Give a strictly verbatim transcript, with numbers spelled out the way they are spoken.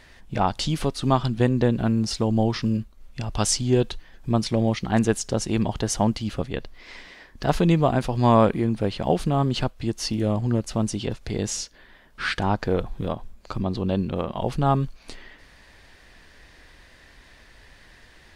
ja, tiefer zu machen, wenn denn ein Slow Motion ja, passiert, wenn man Slow Motion einsetzt, dass eben auch der Sound tiefer wird. Dafür nehmen wir einfach mal irgendwelche Aufnahmen. Ich habe jetzt hier hundertzwanzig F P S starke, ja, kann man so nennen, äh, Aufnahmen.